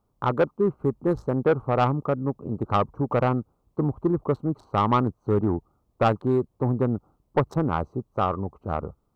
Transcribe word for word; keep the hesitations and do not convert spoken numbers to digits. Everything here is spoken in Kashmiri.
اگر تُہۍ فٹنس سینٹر فراہم کرنُک انتخاب چھِو کران تہٕ مختلف قٕسمٕک سامان ژٲرِو تاکہ تُہنٛدٮ۪ن پوٚژھٮ۪ن آسہِ ژارنُک چارٕ۔